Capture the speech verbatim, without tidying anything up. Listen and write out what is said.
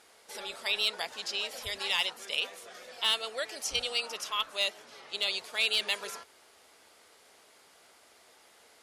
some Ukrainian refugees here in the United States. Um, and we're continuing to talk with, you know, Ukrainian members